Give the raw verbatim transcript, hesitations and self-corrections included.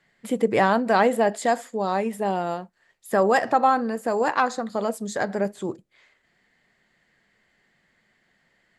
انت تبقي عند عايزة تشاف وعايزة سواق، طبعا سواق عشان خلاص مش قادرة تسوقي.